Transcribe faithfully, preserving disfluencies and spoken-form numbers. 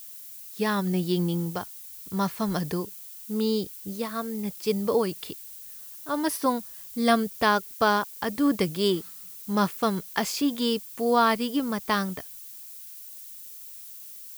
ꯌꯥꯝꯅ ꯌꯦꯡꯅꯤꯡꯕ ꯃꯐꯝ ꯑꯗꯨ ꯃꯤ ꯌꯥꯝꯅ ꯆꯤꯟꯕ ꯑꯣꯏꯈꯤ, ꯑꯃꯁꯨꯡ ꯂꯝꯇꯥꯛꯄ ꯑꯗꯨꯗꯒꯤ ꯃꯐꯝ ꯑꯁꯤꯒꯤ ꯄꯨꯋꯥꯔꯤꯒꯤ ꯃꯇꯥꯡꯗ